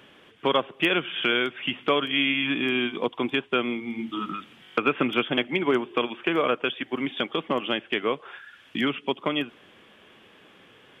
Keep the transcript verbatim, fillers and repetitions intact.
Po raz pierwszy w historii, odkąd jestem prezesem Zrzeszenia Gmin Województwa Lubuskiego, ale też i burmistrzem Krosna Odrzańskiego, już pod koniec